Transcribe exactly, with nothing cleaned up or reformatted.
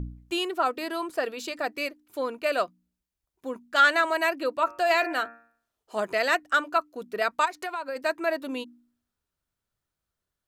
तीन फावटीं room सर्विशीखातीर phone केलो, पूण काना मनार घेवपाक तयार ना. हॉटेलांत आमकां कुत्र्यापाश्ट वागयतात मरे तुमी.